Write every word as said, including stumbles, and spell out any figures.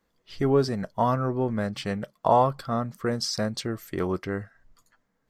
He was an honorable mention All-Conference center fielder.